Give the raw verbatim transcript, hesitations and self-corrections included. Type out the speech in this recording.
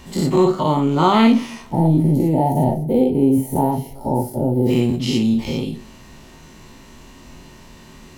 to book online, and you can do that at bit.ly slash cost of living G P.